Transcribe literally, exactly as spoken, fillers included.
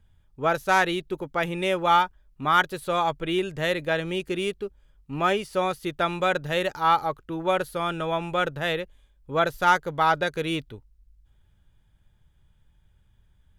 वर्षा ऋतुक पहिने वा मार्च सँ अप्रिल धरि गर्मीक ऋतु, मइ सँ सितम्बर धरि आ अक्टूबर सँ नवम्बर धरि वर्षाक बादक ऋतु।